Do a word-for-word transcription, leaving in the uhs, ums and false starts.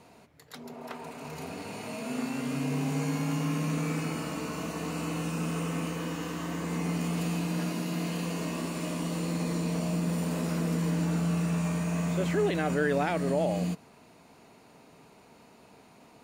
So it's really not very loud at all.